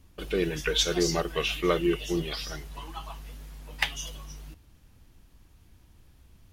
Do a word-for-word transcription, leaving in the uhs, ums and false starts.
Por parte del empresario Marcos Flavio Cunha Franco.